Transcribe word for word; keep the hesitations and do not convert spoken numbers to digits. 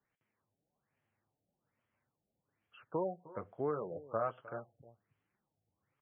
Что такое лошадка?